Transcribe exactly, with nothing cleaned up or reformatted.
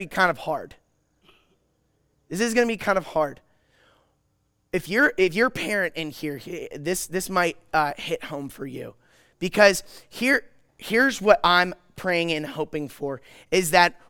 be kind of hard. This is going to be kind of hard. If you're if you're a parent in here, this this might uh, hit home for you, because here here's what I'm praying and hoping for, is that